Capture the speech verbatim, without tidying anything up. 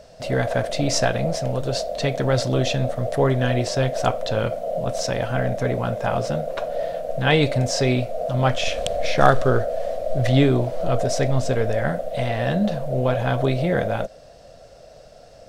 to your F F T settings, and we'll just take the resolution from forty ninety-six up to, let's say, one hundred thirty-one thousand. Now you can see a much sharper view of the signals that are there. And what have we here? That